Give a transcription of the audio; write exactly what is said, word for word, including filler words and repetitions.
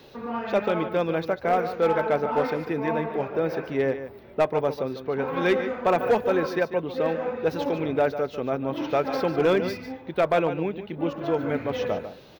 Já tramitando nesta casa, espero que a casa possa entender da importância que é da aprovação desse projeto de lei para fortalecer a produção dessas comunidades tradicionais do nosso estado, que são grandes, que trabalham muito e que buscam o desenvolvimento do nosso estado.